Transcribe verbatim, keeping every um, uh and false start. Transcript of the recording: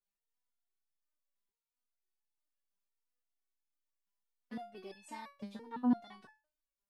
Lebih dari satu, cuma aku nonton yang